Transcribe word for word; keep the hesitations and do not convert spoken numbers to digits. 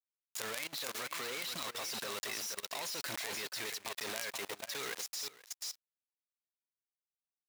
The range of recreational possibilities also contribute to its popularity with tourists.